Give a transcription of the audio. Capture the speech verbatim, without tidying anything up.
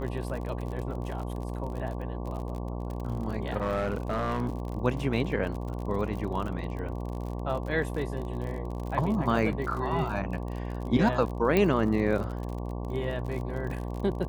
We're just like, okay, there's no jobs because COVID happened and blah, blah, blah, blah. Oh my yeah. god. Um, what did you major in? Or what did you want to major in? Uh, aerospace engineering. I oh mean, my I god. You yeah. have a brain on you. Yeah, big nerd.